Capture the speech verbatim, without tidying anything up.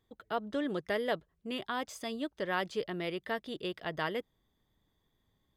Abdul Mutallab ने आज संयुक्त राज्य अमेरिका की एक अदालत